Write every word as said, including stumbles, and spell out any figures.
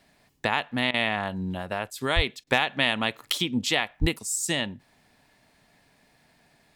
Batman. That's right. Batman. Michael Keaton, Jack Nicholson.